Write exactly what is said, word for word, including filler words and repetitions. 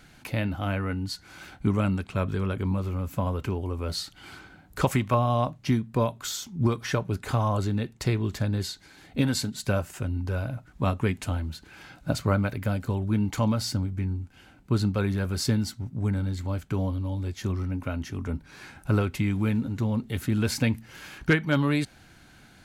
Ken Hirons, who ran the club. They were like a mother and a father to all of us. Coffee bar, jukebox, workshop with cars in it, table tennis, innocent stuff, and, uh, well, great times. That's where I met a guy called Wyn Thomas, and we've been bosom buddies ever since, Wyn and his wife Dawn and all their children and grandchildren. Hello to you, Wyn and Dawn, if you're listening. Great memories.